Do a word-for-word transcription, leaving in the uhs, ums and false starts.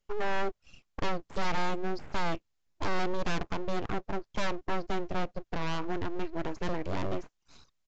no eh, quiere, no sé, eh, mirar también otros campos dentro de tu trabajo, unas mejoras salariales.